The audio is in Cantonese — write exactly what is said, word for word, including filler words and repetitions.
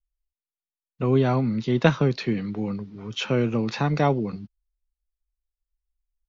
老友唔記得去屯門湖翠路參加活